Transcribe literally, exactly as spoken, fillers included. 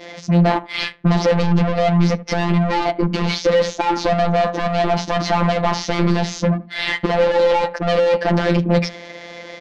Bismillah. Müzemin gibi bir müzik türünü değiştirirsen sonra zaten yavaştan çalmaya başlayabilirsin. Nereye, nereye kadar gitmek